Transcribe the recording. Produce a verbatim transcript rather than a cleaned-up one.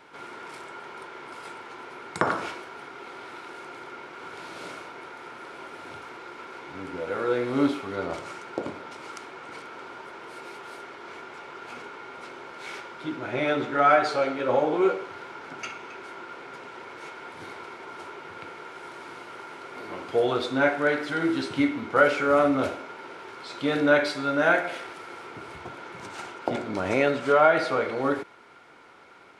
We've got everything loose. We're gonna keep my hands dry so I can get a hold of it. I'm gonna pull this neck right through, just keeping pressure on the skin next to the neck. Keeping my hands dry so I can work.